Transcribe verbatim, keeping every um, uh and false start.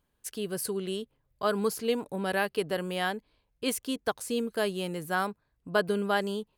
اس کی وصولی اور مسلم امراء کے درمیان اس کی تقسیم کا یہ نظام بدعنوانی